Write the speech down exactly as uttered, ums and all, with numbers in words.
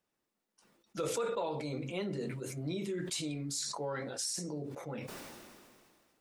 The football game ended with neither team scoring a single point.